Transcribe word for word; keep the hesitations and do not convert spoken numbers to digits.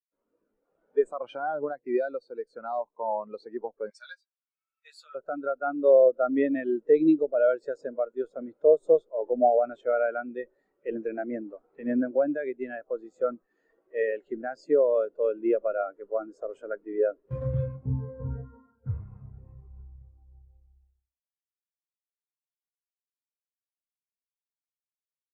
¿Desarrollarán alguna actividad los seleccionados con los equipos provinciales? Eso lo están tratando también el técnico para ver si hacen partidos amistosos o cómo van a llevar adelante el entrenamiento, teniendo en cuenta que tiene a disposición eh, el gimnasio todo el día para que puedan desarrollar la actividad.